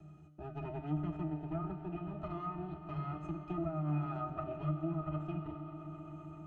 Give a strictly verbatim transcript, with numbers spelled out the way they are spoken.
Eh, pero como dije, se necesitaba un experimento para, para hacer que la humanidad viva para siempre.